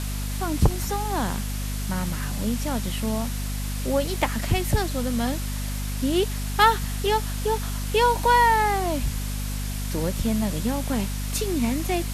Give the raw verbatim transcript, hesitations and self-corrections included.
放轻松了。妈妈微笑着说。我一打开厕所的门，咦啊，妖妖妖怪！昨天那个妖怪竟然在